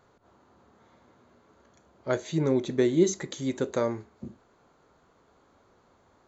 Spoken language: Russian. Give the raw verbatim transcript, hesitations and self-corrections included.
афина у тебя есть какие то там